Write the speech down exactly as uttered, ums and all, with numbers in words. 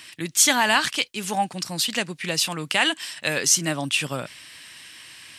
le tir à l'arc et vous rencontrez ensuite la population locale. Euh, c'est une aventure... Euh